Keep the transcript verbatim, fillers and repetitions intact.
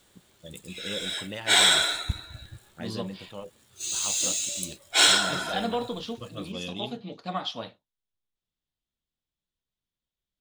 يعني انت هي الكليه عايزه عايزه ان انت تقعد تحفرك كتير. بس انا برضو بشوف ان دي ثقافه مجتمع شويه.